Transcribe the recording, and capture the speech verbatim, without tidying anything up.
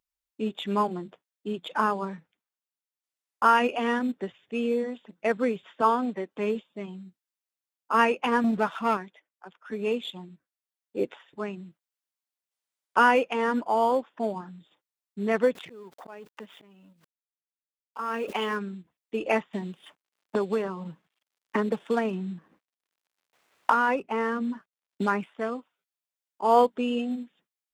each moment, each hour. I am the spheres, every song that they sing. I am the heart of creation, its swing. I am all forms, never two quite the same. I am the essence, the will, and the flame. I am myself, all beings,